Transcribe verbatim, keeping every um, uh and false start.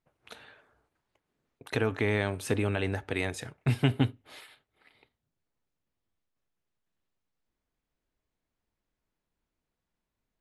Creo que sería una linda experiencia.